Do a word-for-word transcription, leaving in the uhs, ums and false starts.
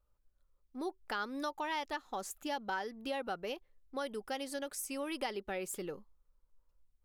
মোক কাম নকৰা এটা সস্তীয়া বাল্ব দিয়াৰ বাবে মই দোকানীজনক চিঞৰি গালি পাৰিছিলোঁ।